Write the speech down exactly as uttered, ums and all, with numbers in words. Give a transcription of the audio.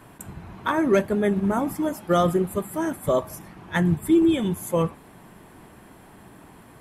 I recommend mouseless browsing for Firefox and Vimium for